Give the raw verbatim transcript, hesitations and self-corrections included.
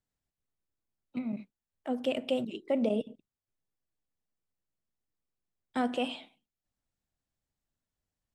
Ừ. Ok ok Duy cứ để. Ok.